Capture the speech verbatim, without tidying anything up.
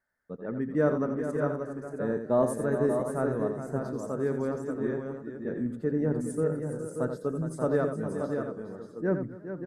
Yani bir, bir aralar mesela e, Galatasaray'da İsa'nı var. Saçını sarıya boyasın diye. Ya ülkenin yarısı saçlarını sarı yapmaya başladı. Ya